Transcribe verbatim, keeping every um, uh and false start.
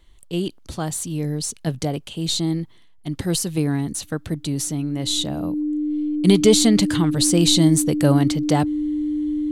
eight plus years of dedication and perseverance for producing this show. In addition to conversations that go into depth